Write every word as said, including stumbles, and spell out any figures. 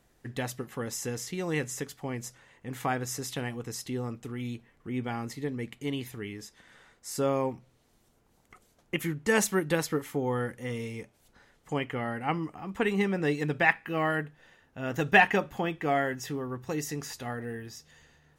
desperate for assists. He only had six points and five assists tonight with a steal and three rebounds. He didn't make any threes. So if you're desperate, desperate for a point guard, I'm I'm putting him in the in the back guard, uh, the backup point guards who are replacing starters.